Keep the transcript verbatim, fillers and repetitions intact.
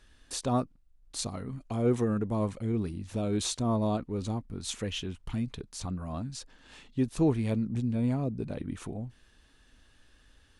Start so, over and above early, though starlight was up as fresh as paint at sunrise, you'd thought he hadn't been in the yard the day before.